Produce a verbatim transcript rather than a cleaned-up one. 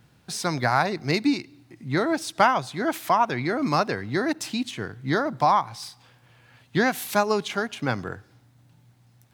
some guy, maybe you're a spouse, you're a father, you're a mother, you're a teacher, you're a boss, you're a fellow church member.